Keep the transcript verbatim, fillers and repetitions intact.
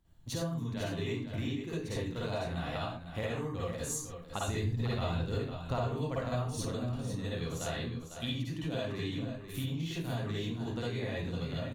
അഞ്ചാം നൂറ്റാണ്ടിലെ ഗ്രീക്ക് ചരിത്രകാരനായ ഹെറോഡോട്ടസ് അദ്ദേഹത്തിന്റെ കാലത്ത് കറുവപ്പട്ട സുഗന്ധവ്യഞ്ജന വ്യവസായം ഈജിപ്തുകാരുടെയും ഫീനീഷ്യക്കാരുടെയും കുത്തകയായിരുന്നുവെന്ന്